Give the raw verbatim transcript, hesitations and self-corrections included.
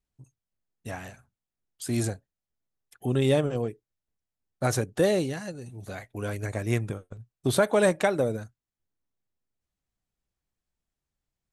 Ya, ya. Sí, sí. Uno y ya y me voy. La acepté y ya. O sea, una vaina caliente, ¿verdad? ¿Tú sabes cuál es el caldo, verdad?